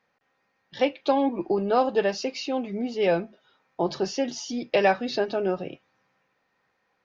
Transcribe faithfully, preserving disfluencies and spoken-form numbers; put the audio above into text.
Rectangle au nord de la section du Muséum, entre celle-ci et la rue Saint-Honoré.